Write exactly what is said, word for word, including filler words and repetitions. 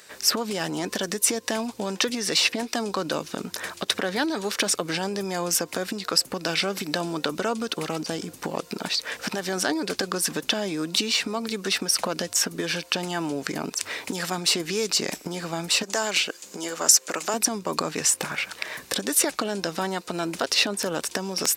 Słowianie tradycję tę łączyli ze świętem godowym. Odprawiane wówczas obrzędy miały zapewnić gospodarzowi domu dobrobyt, urodzaj i płodność. W nawiązaniu do tego zwyczaju dziś moglibyśmy składać sobie życzenia mówiąc: niech wam się wiedzie, niech wam się darzy, niech was prowadzą bogowie starzy. Tradycja kolędowania ponad dwa tysiące lat temu została